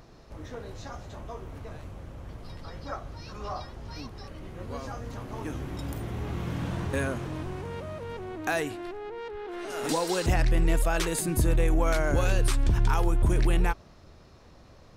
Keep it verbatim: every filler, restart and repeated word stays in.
你这人下次讲道理一定要说。哎呀，哥，你能不能下次讲道理？ Yeah. Hey. What would happen if I listened to their words? What? I would quit when I